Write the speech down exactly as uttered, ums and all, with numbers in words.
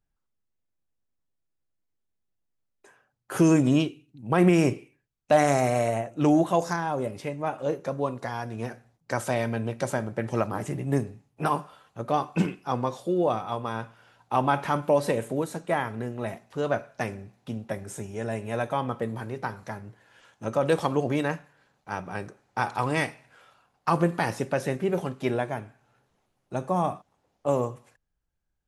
คืออย่างนี้ไม่มีแต่รู้คร่าวๆอย่างเช่นว่าเอ้ยกระบวนการอย่างเงี้ยกาแฟมันเม็ดกาแฟมันเป็นผลไม้ชนิดหนึ่งเนาะแล้วก็เอามาคั่วเอามาเอามาทำโปรเซสฟู้ดสักอย่างหนึ่งแหละเพื่อแบบแต่งกลิ่นแต่งสีอะไรอย่างเงี้ยแล้วก็มาเป็นพันธุ์ที่ต่างกันแล้วก็ด้วยความรู้ของพี่นะอ่าอ่าอ่าเอาง่ายเอาเป็นแปดสิบเปอร์เซ็นต์พี่เป็นคนกินแล้วกันแล้วก็เออ